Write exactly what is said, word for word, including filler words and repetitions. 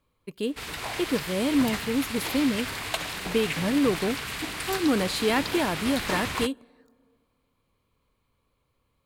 کے ایک غیر محفوظ حصے میں بے گھر لوگوں اور منشیات کے عادی افراد کے